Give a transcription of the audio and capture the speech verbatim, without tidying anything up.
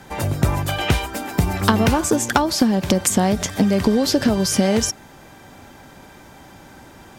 Aber was ist außerhalb der Zeit, in der große Karussells